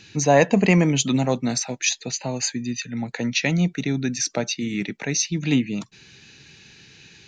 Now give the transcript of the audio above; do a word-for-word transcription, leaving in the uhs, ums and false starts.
За это время международное сообщество стало свидетелем окончания периода деспотии и репрессий в Ливии.